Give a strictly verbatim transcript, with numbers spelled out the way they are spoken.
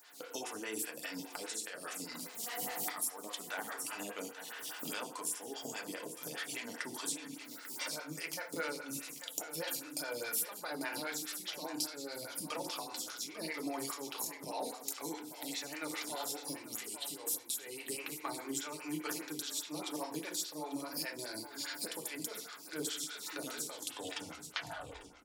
overleven en uitsterven. Maar voordat we het daarover gaan hebben, welke vogel heb jij op weg hier naartoe gezien? Uh, ik heb uh, op weg uh, vlakbij mijn huis in Friesland uh, een brandganzen gezien. Een hele mooie grote groep al. Oh, die zijn er al een weekje of twee, denk ik. Maar nu, nu begint het dus langzaam binnen te stromen en uh, het wordt winter. Dus dat is wel te komen.